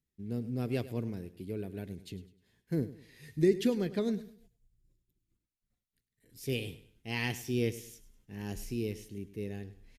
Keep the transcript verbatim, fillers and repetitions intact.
No, no había forma de que yo le hablara en chino. De hecho, me acaban... Sí, así es, así es, literal.